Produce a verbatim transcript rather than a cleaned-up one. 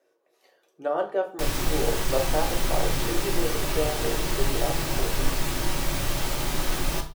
Non-government schools must satisfy particular standards for the application.